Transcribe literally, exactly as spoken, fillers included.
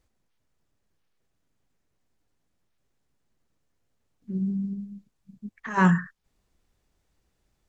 อืมค่ะ